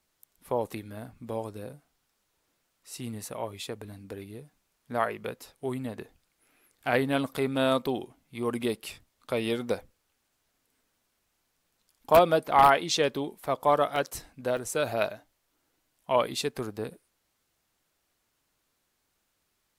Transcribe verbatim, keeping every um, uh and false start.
Fotima bog'da sinisi Oysha bilan birga la'ibat o'ynadi. Aynal qimatu, yo'rgak qayerda? Qamat Aishatu faqara'at darsaha. Oysha turdi.